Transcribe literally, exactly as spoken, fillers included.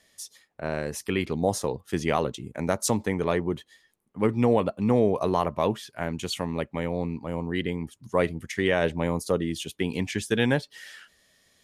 uh, skeletal muscle physiology, and that's something that I would would know know a lot about, um, just from like my own my own reading, writing for Triage, my own studies, just being interested in it.